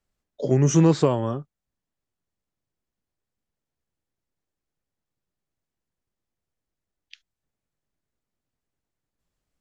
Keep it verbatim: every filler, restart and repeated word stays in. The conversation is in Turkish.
Konusu nasıl ama?